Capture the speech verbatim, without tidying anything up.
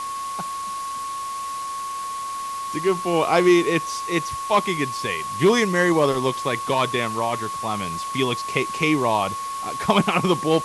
It's a good point. I mean, it's it's fucking insane. Julian Merryweather looks like goddamn Roger Clemens, Felix K. K-Rod uh, coming out of the bullpen.